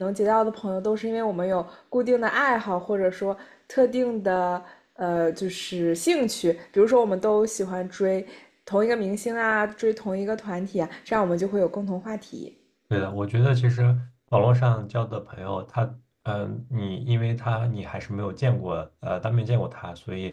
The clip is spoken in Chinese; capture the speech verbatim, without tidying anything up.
能结交的朋友都是因为我们有固定的爱好，或者说特定的呃就是兴趣，比如说我们都喜欢追同一个明星啊，追同一个团体啊，这样我们就会有共同话题。对的，我觉得其实网络上交的朋友，他，嗯、你因为他你还是没有见过，呃，当面见过他，所以